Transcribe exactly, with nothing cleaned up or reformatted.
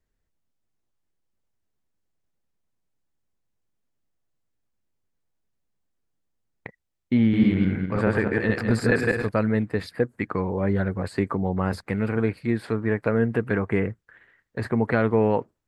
Y, o sea, se- eh, entonces es totalmente escéptico o hay algo así como más que no es religioso directamente, pero que es como que algo